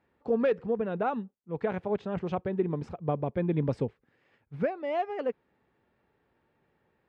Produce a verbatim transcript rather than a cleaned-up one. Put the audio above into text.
עומד כמו בן אדם, לוקח לפחות שניים שלושה פנדלים בפנדלים בסוף. ומעבר ל...